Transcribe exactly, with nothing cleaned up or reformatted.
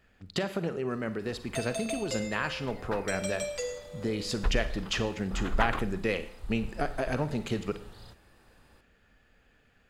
Definitely remember this because I think it was a national program that they subjected children to back in the day. I mean, I, I don't think kids would